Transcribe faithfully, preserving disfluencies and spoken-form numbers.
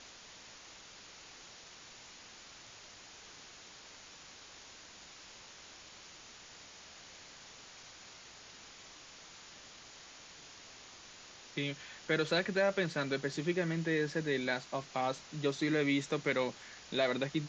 Sí, pero sabes que estaba pensando específicamente ese de Last of Us, yo sí lo he visto, pero la verdad es que